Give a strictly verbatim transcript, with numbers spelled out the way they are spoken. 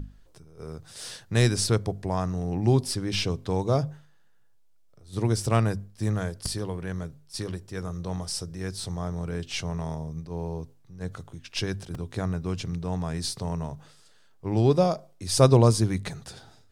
ne ide sve po planu, luci više od toga. S druge strane, Tina je cijelo vrijeme, cijeli tjedan doma sa djecom, ajmo reći, ono, do nekakvih četiri, dok ja ne dođem doma, isto ono, luda, i sad dolazi vikend.